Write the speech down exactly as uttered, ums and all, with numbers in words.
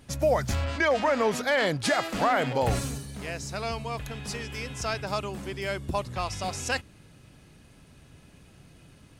Sports, Neil Reynolds and Jeff Reinebold. Yes, hello and welcome to the Inside the Huddle video podcast, our second